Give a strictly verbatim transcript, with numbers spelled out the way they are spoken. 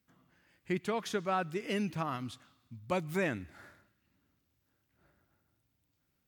he talks about the end times, but then.